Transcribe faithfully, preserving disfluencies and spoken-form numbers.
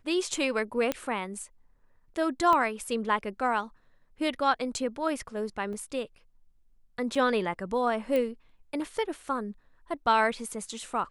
These two were great friends, though Dory seemed like a girl who had got into a boy's clothes by mistake, and Johnny like a boy who, in a fit of fun, had borrowed his sister's frock.